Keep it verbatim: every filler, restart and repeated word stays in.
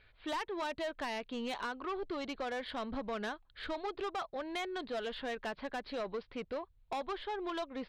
flat water কায়াকিংয়ে আগ্রহ তৈরি করার সম্ভাবনা সমুদ্র বা অন্যান্য জলাশয়ের কাছাকাছি অবস্থিত অবসরমূলক